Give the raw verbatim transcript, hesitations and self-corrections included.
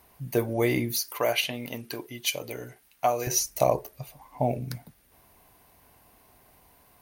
The waves crashing into each other, Alice thought of home.